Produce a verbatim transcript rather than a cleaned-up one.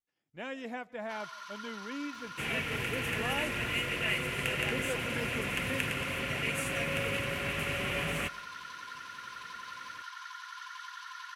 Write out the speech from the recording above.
Now you have to have a new reason to enter this life. This doesn't make any sense.